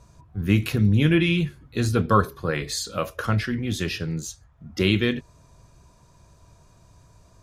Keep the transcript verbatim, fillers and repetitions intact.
The community is the birthplace of country musicians David